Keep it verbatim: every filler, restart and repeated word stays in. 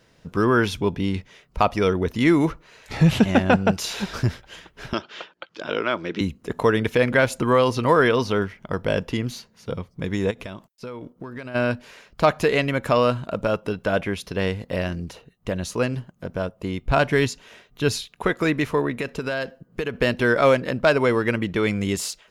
Brewers will be popular with you. And I don't know, maybe according to Fangraphs, the Royals and Orioles are, are bad teams. So maybe they count. So we're going to talk to Andy McCullough about the Dodgers today and Dennis Lin about the Padres. Just quickly before we get to that, bit of banter. Oh, and, and by the way, we're going to be doing these